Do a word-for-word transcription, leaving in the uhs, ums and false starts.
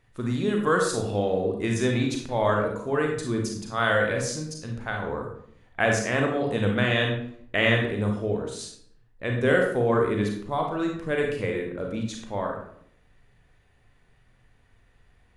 For the universal whole is in each part according to its entire essence and power, as animal in a man and in a horse, and therefore it is properly predicated of each part.